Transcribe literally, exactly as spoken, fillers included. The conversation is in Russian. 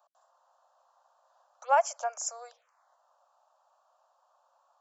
плачь и танцуй